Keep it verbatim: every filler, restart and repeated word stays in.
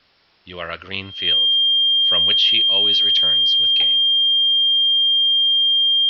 You are a green field, from which he always returns with game.